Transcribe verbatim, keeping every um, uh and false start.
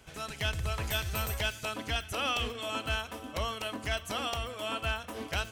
Cantando, cantando, cantando, cantando, cantando.